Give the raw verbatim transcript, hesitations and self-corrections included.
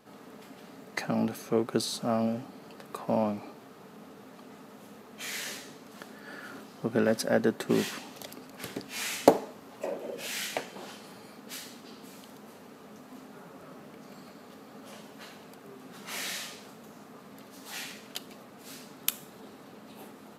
Can't focus on the coin. Okay, let's add the tube.